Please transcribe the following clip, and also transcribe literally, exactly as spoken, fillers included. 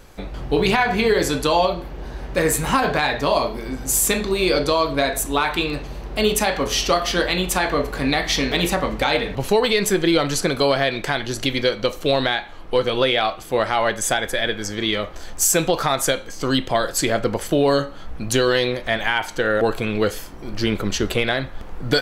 What we have here is a dog that is not a bad dog. It's simply a dog that's lacking any type of structure, any type of connection, any type of guidance. Before we get into the video, I'm just gonna go ahead and kind of just give you the, the format or the layout for how I decided to edit this video. Simple concept, three parts. So you have the before, during, and after working with Dream Come True Canine. The